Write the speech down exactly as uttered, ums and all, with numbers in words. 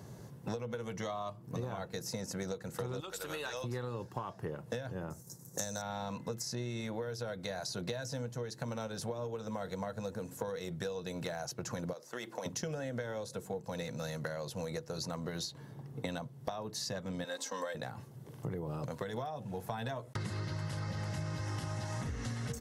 A little bit of a draw on the yeah. market. Seems to be looking for a little bit of a build. It looks to me like you get a little pop here. Yeah. yeah. And um, let's see, where's our gas? So gas inventory is coming out as well. What are the market? Market looking for a build in gas between about three point two million barrels to four point eight million barrels when we get those numbers in about seven minutes from right now. Pretty wild. Pretty wild. We'll find out.